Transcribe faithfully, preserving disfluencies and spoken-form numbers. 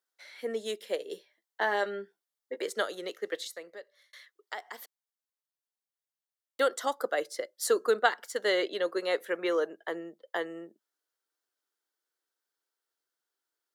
in the U K, um, maybe it's not a uniquely British thing, but I, I think we don't talk about it. So going back to the, you know, going out for a meal and and and